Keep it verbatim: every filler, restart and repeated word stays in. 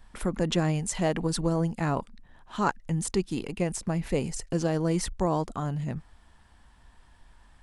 from the giant's head was welling out, hot and sticky against my face as I lay sprawled on him.